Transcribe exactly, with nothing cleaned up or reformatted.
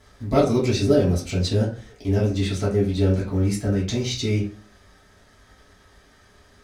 Bardzo dobrze się znają na sprzęcie i nawet gdzieś ostatnio widziałem taką listę najczęściej